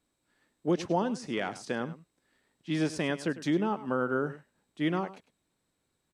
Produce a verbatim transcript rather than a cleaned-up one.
"Which ones?" he asked him. Jesus answered, "Do not murder, do not